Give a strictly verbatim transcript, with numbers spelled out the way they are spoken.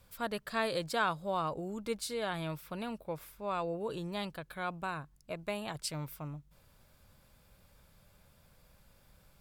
fa de kai agya ho a owu de gye ahemfo ne nkrofo a wowo enyan kakraba a eben achemfo no.